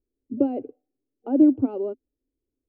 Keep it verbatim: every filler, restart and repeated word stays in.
But other problems